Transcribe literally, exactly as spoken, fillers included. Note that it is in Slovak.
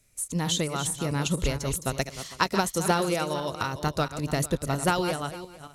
našej lásky a nášho priateľstva. Tak ak vás to zaujalo a táto aktivita es pé pé vás zaujala,